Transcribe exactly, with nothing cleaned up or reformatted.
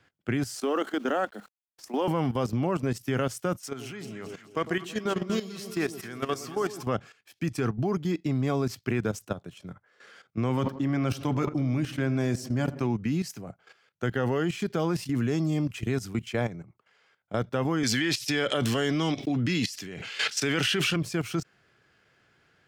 при ссорах и драках, словом, возможности расстаться с жизнью по причинам неестественного свойства в Петербурге имелось предостаточно. Но вот именно чтобы умышленное смертоубийство, таковое считалось явлением чрезвычайным. Оттого известие о двойном убийстве, совершившемся в шестнадцатом